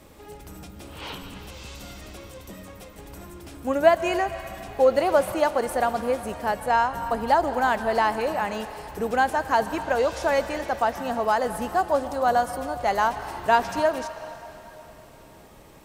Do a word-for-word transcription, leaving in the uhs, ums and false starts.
मुंडव्यातील कोदरे वस्ती या परिसरामध्ये झिकाचा पहिला रुग्ण आढळला आहे आणि रुग्णाचा खासगी प्रयोगशाळेतील तपासणी अहवाल झिका पॉझिटिव्ह आला असून त्याला राष्ट्रीय